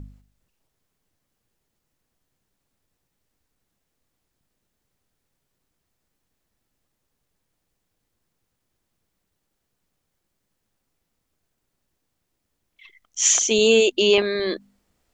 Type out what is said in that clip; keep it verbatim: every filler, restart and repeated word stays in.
Sí, y mm,